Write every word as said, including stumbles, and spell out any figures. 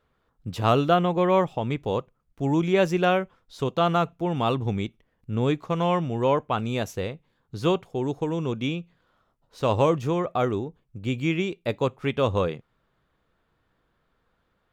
ঝাল্ডা নগৰৰ সমীপত পুৰুলীয়া জিলাৰ চোটা নাগপুৰ মালভূমিত নৈখনৰ মূৰৰ পানী আছে, য'ত সৰু সৰু নদী সহৰঝোৰ আৰু গিগিৰি একত্ৰিত হয়।